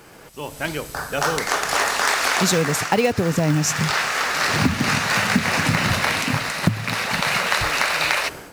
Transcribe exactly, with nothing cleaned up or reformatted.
So, thank you. 以上です。ありがとうございました。